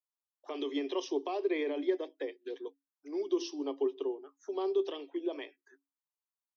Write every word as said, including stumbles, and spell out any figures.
Quando vi entrò suo padre era lì ad attenderlo, nudo su una poltrona, fumando tranquillamente.